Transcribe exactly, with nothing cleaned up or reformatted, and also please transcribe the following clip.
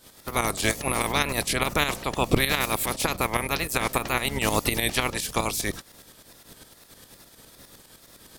Salvagge, una lavagna a cielo aperto coprirà la facciata vandalizzata da ignoti nei giorni scorsi.